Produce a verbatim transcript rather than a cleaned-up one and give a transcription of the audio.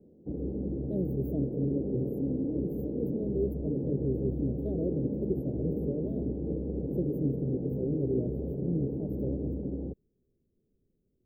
As the Sonic community has seen, Sega's mandates on the characterization of Shadow have been criticized for a while. Sega seems to be preferring that he acts extremely hostile